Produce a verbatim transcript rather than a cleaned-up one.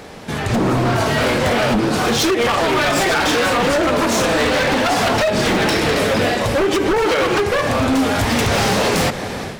Where'd you put it?